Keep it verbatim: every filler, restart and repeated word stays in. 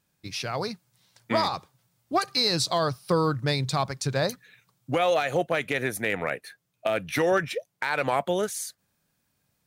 Shall we? Mm. Rob, what is our third main topic today? Well, I hope I get his name right. Uh, George Adamopoulos.